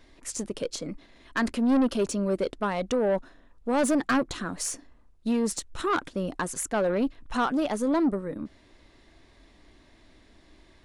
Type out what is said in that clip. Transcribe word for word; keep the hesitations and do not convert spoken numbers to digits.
next to the kitchen, and communicating with it by a door, was an outhouse, used partly as a scullery, partly as a lumber room.